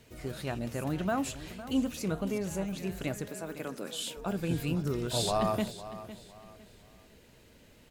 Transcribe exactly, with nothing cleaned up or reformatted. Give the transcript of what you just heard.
que realmente eram irmãos, ainda por cima com dez anos de diferença. Eu pensava que eram dois. Ora, bem-vindos. Olá.